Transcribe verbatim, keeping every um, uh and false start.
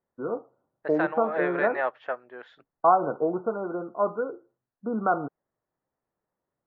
diyor. E sen oluşan o evreni evren, yapacağım diyorsun. Aynen. Oluşan evrenin adı bilmem ne.